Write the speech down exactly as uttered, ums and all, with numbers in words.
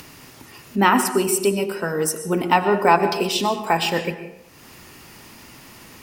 Mass wasting occurs whenever gravitational pressure